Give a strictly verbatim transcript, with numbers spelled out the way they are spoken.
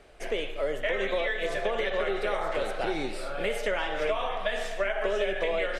Speak, or is Bully Boy, is Bully Boy John just back? Please. Mister Angry. Stop misrepresenting your...